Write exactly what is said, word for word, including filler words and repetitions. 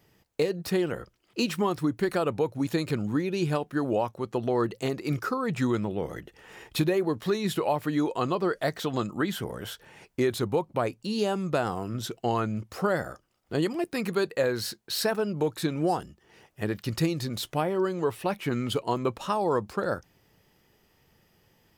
Ed Taylor. Each month we pick out a book we think can really help your walk with the Lord and encourage you in the Lord. Today we're pleased to offer you another excellent resource. It's a book by E M Bounds on prayer. Now you might think of it as seven books in one, and it contains inspiring reflections on the power of prayer.